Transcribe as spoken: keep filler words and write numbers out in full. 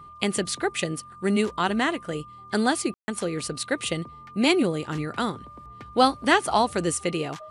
and subscriptions renew automatically unless you cancel your subscription manually on your own. Well, that's all for this video.